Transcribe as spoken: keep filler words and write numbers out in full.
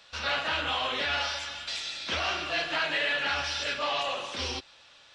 Szatanoja, jądze tane nasze bosu.